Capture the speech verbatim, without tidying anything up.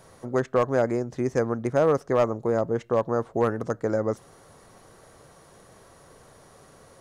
हमको स्टॉक में again three seventy five और उसके बाद हमको यहाँ पे स्टॉक में फोर हंड्रेड तक के लेवल्स